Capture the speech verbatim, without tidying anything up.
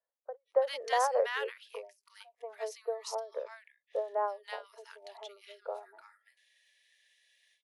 But it doesn't, but it doesn't matter, matter, he exclaimed, pressing her still harder, though now without touching the hem of her garment.